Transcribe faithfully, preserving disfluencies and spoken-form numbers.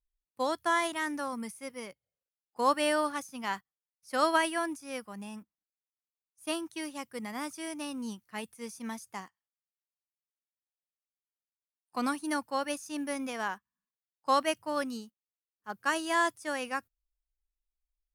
ポートアイランドを結ぶ神戸大橋がしょうわよんじゅうごねん、せんきゅうひゃくななじゅうねんに開通しました。この日の神戸新聞では、神戸港に赤いアーチを描く